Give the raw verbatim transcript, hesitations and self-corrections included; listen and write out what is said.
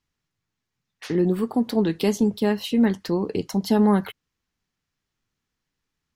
Le nouveau canton de Kazinka-Fumalto est entièrement inclus.